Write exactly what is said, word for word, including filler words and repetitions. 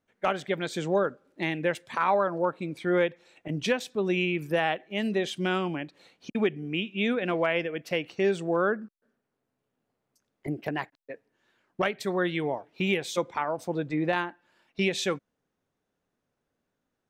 God has given us his word, and there's power in working through it. And just believe that in this moment, he would meet you in a way that would take his word and connect it right to where you are. He is so powerful to do that. He is so